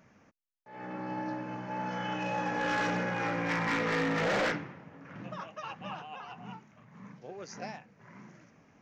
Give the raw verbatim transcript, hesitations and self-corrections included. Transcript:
What was that?